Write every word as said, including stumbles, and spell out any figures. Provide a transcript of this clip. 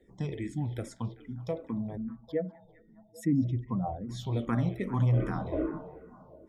risulta scolpita con una nicchia semicircolare sulla parete orientale.